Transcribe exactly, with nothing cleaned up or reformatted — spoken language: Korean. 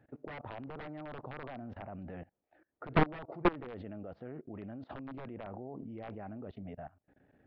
뜻과 반대 방향으로 걸어가는 사람들, 그들과 구별되어지는 것을 우리는 성결이라고 이야기하는 것입니다.